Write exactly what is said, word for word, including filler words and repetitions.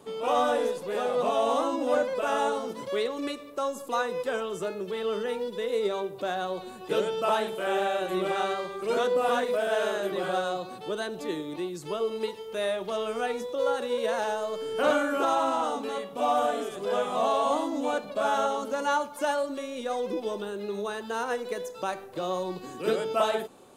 Boys, we're homeward bound. We'll meet those fly girls and we'll ring the old bell. Goodbye, fare thee well. Goodbye, fare thee well. With them Judies we'll meet there, we'll raise bloody hell. Hurrah, me boys, we're homeward bound. And I'll tell me old woman when I get back home. Goodbye.